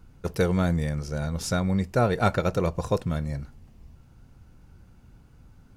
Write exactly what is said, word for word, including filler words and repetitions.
יותר מעניין, זה הנושא המוניטרי. אה, קראת לו הפחות מעניין.